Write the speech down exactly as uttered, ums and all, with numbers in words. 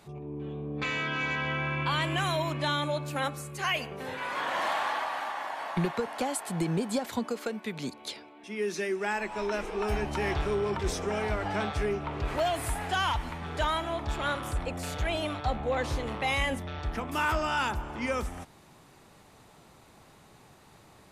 I know Donald Trump's type. Le podcast des médias francophones publics. She is a radical left lunatic who will destroy our country. We'll stop Donald Trump's extreme abortion bans. Kamala, you